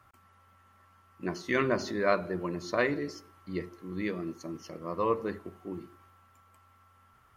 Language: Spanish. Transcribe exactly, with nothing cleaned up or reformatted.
Nació en la ciudad de Buenos Aires y estudió en San Salvador de Jujuy.